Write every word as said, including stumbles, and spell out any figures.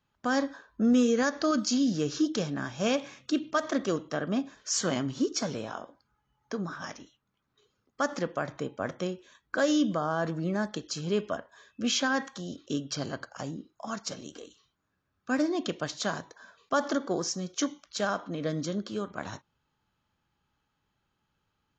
पर मेरा तो जी यही कहना है कि पत्र के उत्तर में स्वयं ही चले आओ। तुम्हारी। पत्र पढ़ते पढ़ते कई बार वीणा के चेहरे पर विषाद की एक झलक आई और चली गई। पढ़ने के पश्चात पत्र को उसने चुपचाप निरंजन की ओर बढ़ा।